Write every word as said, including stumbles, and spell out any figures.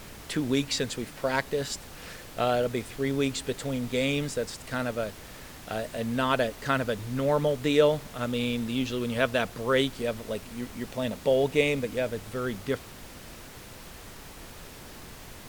two weeks since we've practiced. Uh, it'll be three weeks between games. That's kind of a, a, a not a kind of a normal deal. I mean, usually when you have that break, you have like you're, you're playing a bowl game, but you have a very different